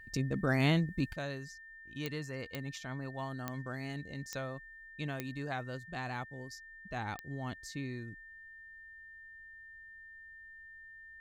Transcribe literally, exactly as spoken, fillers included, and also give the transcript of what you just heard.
the brand because it is a, an extremely well-known brand. And so, you know, you do have those bad apples that want to